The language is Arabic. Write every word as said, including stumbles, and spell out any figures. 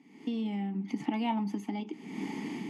إيه، بتتفرجي على مسلسلات